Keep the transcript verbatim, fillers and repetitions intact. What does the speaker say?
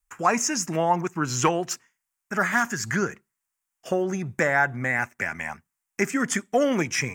twice as long with results that are half as good. Holy bad math, Batman. If you were to only change